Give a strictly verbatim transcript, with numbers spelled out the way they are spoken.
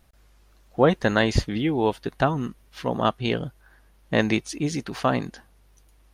Quite a nice view of the town from up here, and it's easy to find.